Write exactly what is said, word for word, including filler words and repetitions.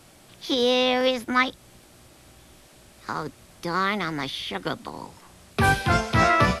Here is my... Oh, darn on the sugar bowl.